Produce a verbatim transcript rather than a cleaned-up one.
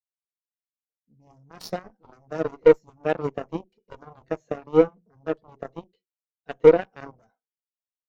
Masa landare ez mingarrietatik edo nekazarien hondakinetatik atera ahal da.